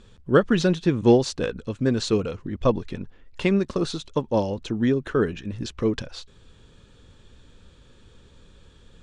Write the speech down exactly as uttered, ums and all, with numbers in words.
Representative Volstead of Minnesota, Republican, came the closest of all to real courage in his protest.